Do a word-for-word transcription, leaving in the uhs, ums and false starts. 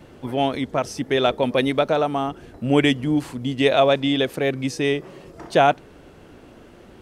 Vont y participer la compagnie Bakalama, Modé Diouf, D J Awadi, les frères Guissé, Tchad.